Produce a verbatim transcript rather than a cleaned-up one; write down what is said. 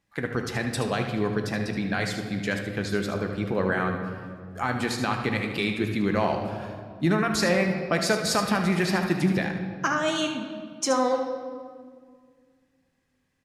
going to pretend to like you or pretend to be nice with you just because there's other people around. I'm just not going to engage with you at all. You know what I'm saying? Like, so, sometimes you just have to do that. I don't